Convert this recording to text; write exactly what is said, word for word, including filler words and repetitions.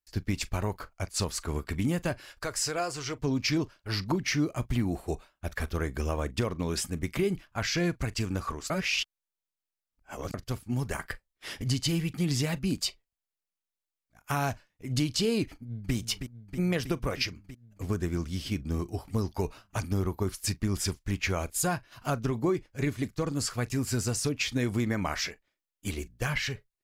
ступить порог отцовского кабинета, как сразу же получил жгучую оплеуху, от которой голова дернулась на бекрень, а шея противно хрустнула. А вот чертов мудак. Детей ведь нельзя бить. А детей бить, между прочим, выдавил ехидную ухмылку, одной рукой вцепился в плечо отца, а другой рефлекторно схватился за сочное вымя Маши. Или Даши,